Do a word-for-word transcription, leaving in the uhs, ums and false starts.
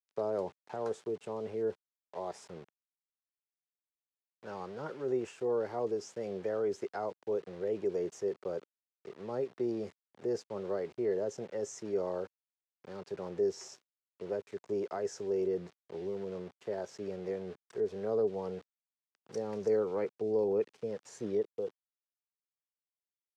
style power switch on here. Awesome. Now I'm not really sure how this thing varies the output and regulates it, but it might be this one right here. That's an S C R mounted on this electrically isolated aluminum chassis, and then there's another one down there right below it. Can't see it, but